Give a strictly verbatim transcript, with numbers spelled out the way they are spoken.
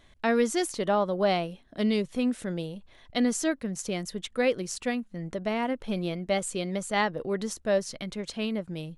I resisted all the way, a new thing for me, and a circumstance which greatly strengthened the bad opinion Bessie and Miss Abbott were disposed to entertain of me.